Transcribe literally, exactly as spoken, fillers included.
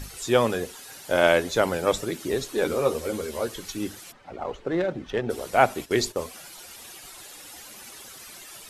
eh, diciamo, le nostre richieste, allora dovremmo rivolgerci all'Austria dicendo: guardate, questo